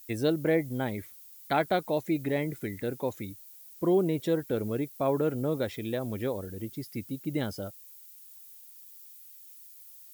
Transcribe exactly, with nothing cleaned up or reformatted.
Hazel bread knife, Tata coffee grand filter coffee, pro nature turmeric powder नग आशिल्ल्या म्हजे ऑर्डरीची स्थिती कितें आसा?